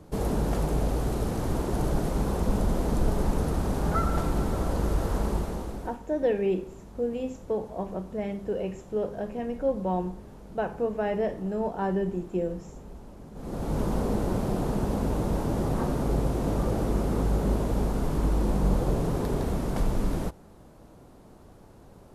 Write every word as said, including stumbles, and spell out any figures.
After the raids, police spoke of a plan to explode a chemical bomb but provided no other details.